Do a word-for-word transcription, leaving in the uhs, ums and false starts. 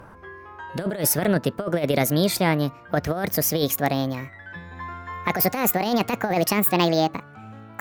Dobro je svrnuti pogled i razmišljanje o tvorcu svih stvorenja. Ako su ta stvorenja tako veličanstvena i lijepa,